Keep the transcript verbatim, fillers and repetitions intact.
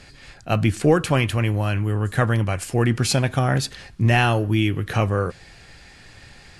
Uh, before twenty twenty-one, we were recovering about forty percent of cars. Now we recover